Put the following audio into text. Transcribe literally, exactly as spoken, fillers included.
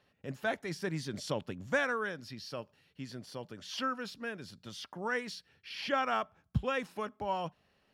In fact, they said he's insulting veterans. He's, he's insulting servicemen. It's a disgrace. Shut up. Play football.